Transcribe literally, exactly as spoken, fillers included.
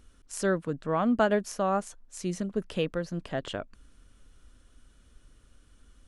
Serve with drawn buttered sauce, seasoned with capers and ketchup.